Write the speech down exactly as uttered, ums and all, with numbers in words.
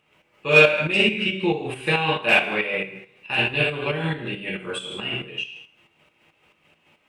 But many people who felt that way had never learned the universal language.